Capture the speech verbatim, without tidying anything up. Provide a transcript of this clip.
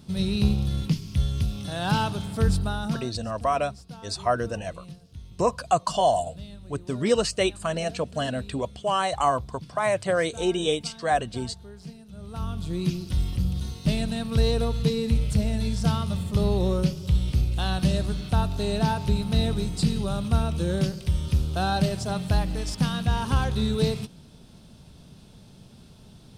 In Arvada is harder than ever. Book a call with the Real Estate Financial Planner to apply our proprietary eighty-eight strategies. And them little bitty tennies on the floor. I never thought that I'd be married to a mother, but it's a fact that's kinda hard to it.